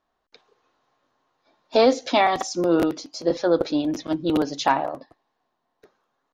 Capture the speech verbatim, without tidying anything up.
His parents moved to the Philippines when he was a child.